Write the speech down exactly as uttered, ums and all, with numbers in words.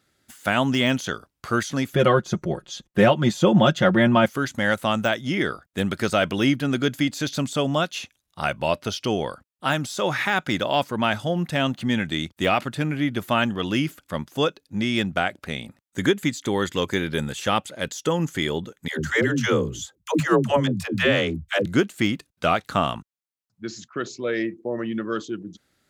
Found the answer. Personally fit arch supports. They helped me so much I ran my first marathon that year. Then because I believed in the Good Feet system so much, I bought the store. I'm so happy to offer my hometown community the opportunity to find relief from foot, knee, and back pain. The Good Feet store is located in the shops at Stonefield near Trader Joe's. Book your appointment today at good feet dot com. This is Chris Slade, former University of Virginia.